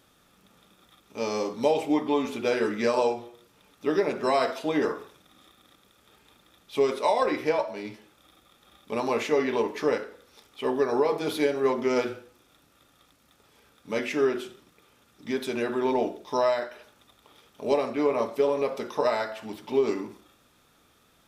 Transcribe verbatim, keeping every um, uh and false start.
Uh, most wood glues today are yellow. They're going to dry clear. So it's already helped me, but I'm going to show you a little trick. So we're going to rub this in real good. Make sure it gets in every little crack. And what I'm doing, I'm filling up the cracks with glue.